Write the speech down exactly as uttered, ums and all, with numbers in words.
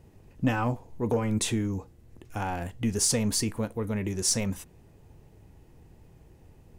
Now we're going to uh, do the same sequence. We're going to do the same thing.